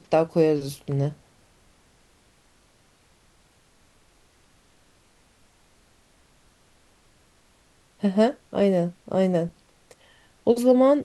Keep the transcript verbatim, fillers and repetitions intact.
Daha koyarız üstüne. Hı hı, aynen aynen. O zaman